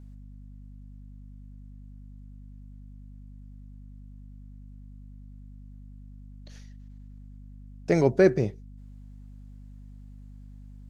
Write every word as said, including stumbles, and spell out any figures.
Tengo Pepe.